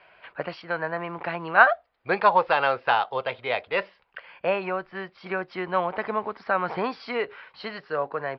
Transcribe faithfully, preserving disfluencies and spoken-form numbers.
私の斜め向かいには文化放送アナウンサー太田秀明です。えー、腰痛治療中の大竹誠さんも先週手術を行い